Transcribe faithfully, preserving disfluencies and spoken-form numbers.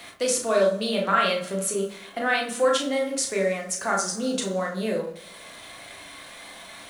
They spoiled me in my infancy, and my unfortunate experience causes me to warn you.